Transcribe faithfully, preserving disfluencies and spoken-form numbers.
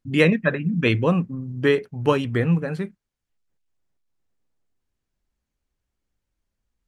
Dia ini tadinya boy band, be- boy band bukan sih?